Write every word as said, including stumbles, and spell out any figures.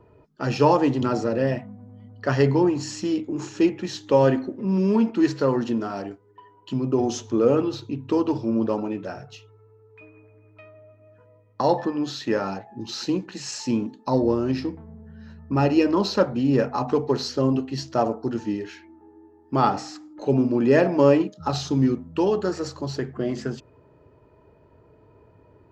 A jovem de Nazaré carregou em si um feito histórico muito extraordinário, que mudou os planos e todo o rumo da humanidade. Ao pronunciar um simples sim ao anjo, Maria não sabia a proporção do que estava por vir, mas, como mulher-mãe, assumiu todas as consequências.